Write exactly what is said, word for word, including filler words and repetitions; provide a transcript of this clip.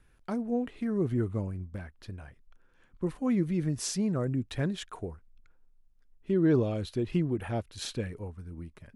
I won't hear of your going back tonight, before you've even seen our new tennis court." He realized that he would have to stay over the weekend.